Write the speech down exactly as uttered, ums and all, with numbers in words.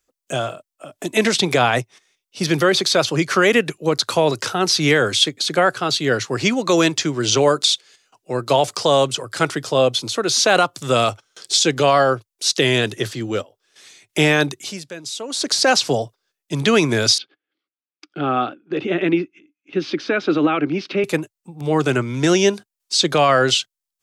uh, an interesting guy. He's been very successful. He created what's called a concierge, cigar concierge, where he will go into resorts or golf clubs or country clubs and sort of set up the cigar stand, if you will. And he's been so successful in doing this uh, that he, and he, his success has allowed him, he's taken more than a million cigars